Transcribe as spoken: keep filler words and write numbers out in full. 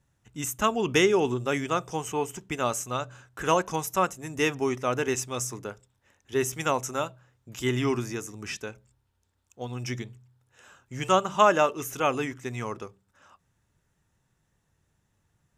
İstanbul Beyoğlu'nda Yunan konsolosluk binasına Kral Konstantin'in dev boyutlarda resmi asıldı. Resmin altına "Geliyoruz" yazılmıştı. onuncu gün. Yunan hala ısrarla yükleniyordu.